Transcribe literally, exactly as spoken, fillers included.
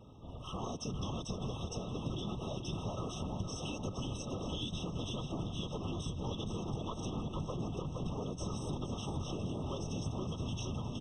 Хватит, хватит, хватит, привыкайте к хорошему. Это плюс, это приличие, причем где-то плюс. Благодаря двум активным компонентам подборят сосуды вашего служения, воздействуя на причину.